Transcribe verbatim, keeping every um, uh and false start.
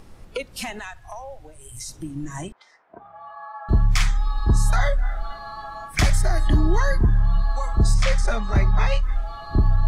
It cannot always be night. Sir, flex I do work. Work six up like Mike.